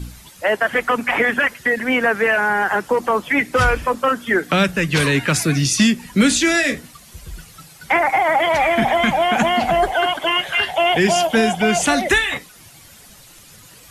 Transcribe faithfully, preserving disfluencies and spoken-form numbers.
Eh, t'as fait comme Cahuzac, c'est lui, il avait un, un compte en Suisse, toi, un contentieux. Ah, ta gueule, allez, casse-toi d'ici. Monsieur Espèce de saleté.